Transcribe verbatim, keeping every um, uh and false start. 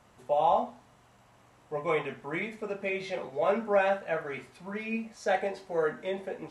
Fall. We're going to breathe for the patient one breath every three seconds for an infant and